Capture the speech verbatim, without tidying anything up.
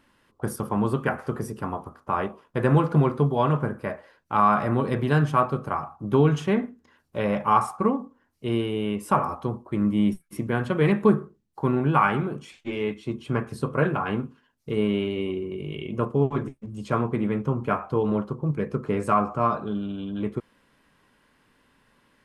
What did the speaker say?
questo famoso piatto che si chiama Pad Thai ed è molto molto buono perché ah, è, mo- è bilanciato tra dolce, eh, aspro e salato, quindi si bilancia bene. Poi con un lime ci, ci- ci metti sopra il lime e dopo di- diciamo che diventa un piatto molto completo che esalta l- le tue